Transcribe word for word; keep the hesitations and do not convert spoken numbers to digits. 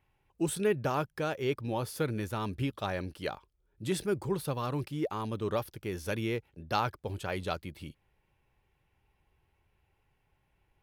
اس نے ڈاک کا ایک مؤثر نظام بھی قائم کیا جس میں گھڑ سواروں کی آمد و رفت کے ذریعے ڈاک پہنچائی جاتی تھی۔